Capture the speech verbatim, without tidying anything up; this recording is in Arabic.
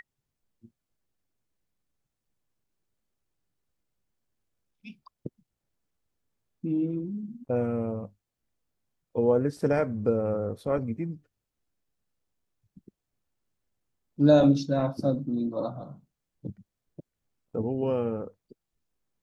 آه هو لسه لاعب آه، صاعد جديد. لا، مش لاعب صد ولا حاجة. طب هو